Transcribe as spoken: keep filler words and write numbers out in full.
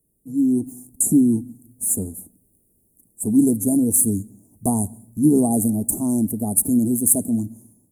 you to serve. So we live generously by utilizing our time for God's kingdom. Here's the second one.